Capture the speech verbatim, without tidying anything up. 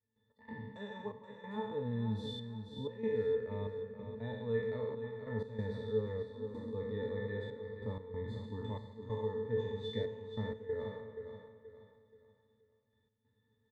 And what happens later, uh, at like, I, like, I was saying this earlier, like, yeah, like, yes, we were talking, we were pitching sketch, trying to figure out.